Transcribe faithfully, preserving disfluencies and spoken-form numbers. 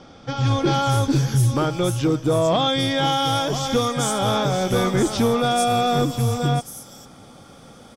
منو جدایی از تو نمیتونم